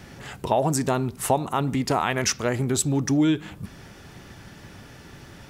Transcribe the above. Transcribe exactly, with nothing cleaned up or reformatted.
Brauchen Sie dann vom Anbieter ein entsprechendes Modul,